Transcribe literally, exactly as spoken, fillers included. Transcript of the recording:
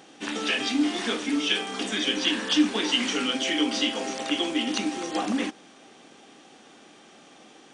崭新福特 Fusion 自选性智慧型全轮驱动系统，提供您近乎完美。